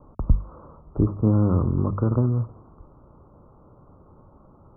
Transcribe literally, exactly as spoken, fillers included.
песня Макарена.